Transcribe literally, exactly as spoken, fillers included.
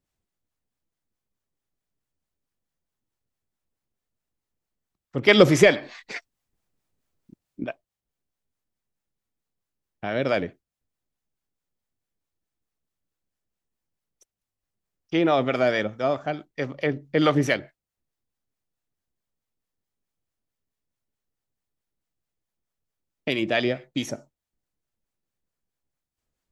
Porque es lo oficial. Da- A ver, dale. Sí, no, es verdadero. No, Hal- es, es- es lo oficial. En Italia, Pisa.